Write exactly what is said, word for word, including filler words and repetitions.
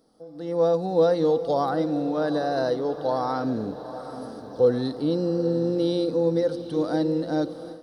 وهو يطعم ولا يطعم قل إني أمرت أن أكون